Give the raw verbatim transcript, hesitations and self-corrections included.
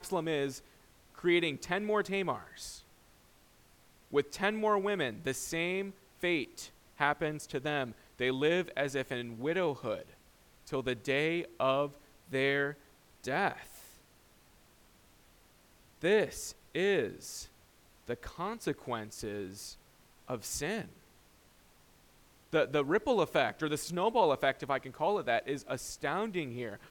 Jerusalem is creating ten more Tamars. With ten more women, the same fate happens to them. They live as if in widowhood till the day of their death. This is the consequences of sin. The, the ripple effect, or the snowball effect, if I can call it that, is astounding here.